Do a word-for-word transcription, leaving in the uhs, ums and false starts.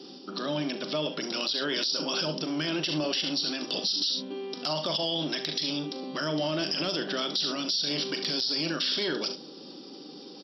growing and developing those areas that will help them manage emotions and impulses. Alcohol, nicotine, marijuana, and other drugs are unsafe because they interfere with